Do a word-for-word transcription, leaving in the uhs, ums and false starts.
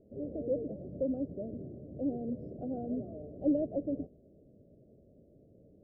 forgiveness for my sin. And, um, and that, I think,